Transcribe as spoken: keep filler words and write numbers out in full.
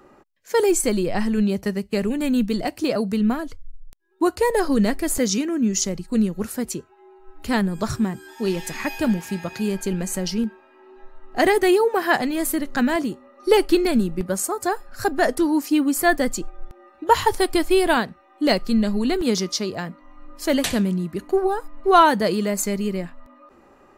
فليس لي أهل يتذكرونني بالأكل أو بالمال. وكان هناك سجين يشاركني غرفتي، كان ضخما ويتحكم في بقية المساجين. أراد يومها أن يسرق مالي، لكنني ببساطة خبأته في وسادتي. بحث كثيرا لكنه لم يجد شيئا، فلكمني بقوة وعاد إلى سريره.